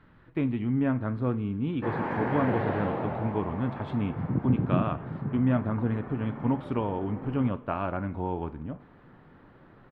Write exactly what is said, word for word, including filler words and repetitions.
그때 이제 윤미향 당선인이 이것을 거부한 것에 대한 어떤 근거로는 자신이 보니까 윤미향 당선인의 표정이 곤혹스러운 표정이었다라는 거거든요.